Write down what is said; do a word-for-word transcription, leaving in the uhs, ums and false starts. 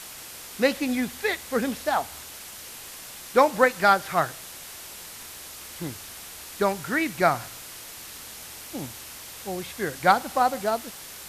making you fit for himself. Don't break God's heart. Hmm. Don't grieve God. Hmm. Holy Spirit. God the Father, God the